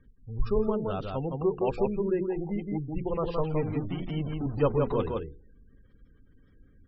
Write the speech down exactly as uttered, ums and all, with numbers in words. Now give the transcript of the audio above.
মুসলমানরা সমগ্র অসম জুড়ে খুবই উদ্দীপনার সঙ্গে দুটি ঈদ উদযাপন করে।